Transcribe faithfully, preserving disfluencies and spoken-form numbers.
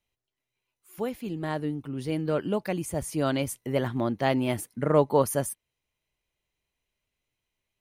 Fue filmado incluyendo localizaciones de las montañas rocosas